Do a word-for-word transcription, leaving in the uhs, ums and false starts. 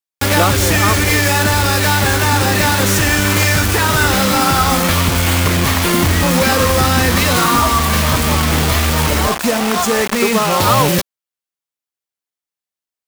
Can you take me home?